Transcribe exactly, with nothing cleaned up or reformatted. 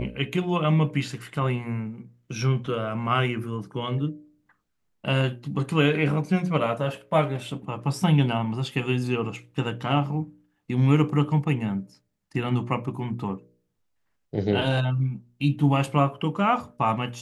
Aquilo é uma pista que fica ali em- junto à Maia, Vila de Conde. Ah, tipo, aquilo é, é relativamente barato. Acho que pagas, pá, posso estar enganado, mas acho que é dois euros por cada carro e um euro por acompanhante, tirando o próprio condutor. Uhum. Ah, e tu vais para lá com o teu carro, pá, metes